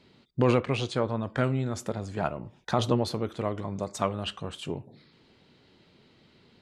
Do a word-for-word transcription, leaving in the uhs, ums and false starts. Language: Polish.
Boże, proszę Cię o to, napełnij nas teraz wiarą. Każdą osobę, która ogląda cały nasz Kościół.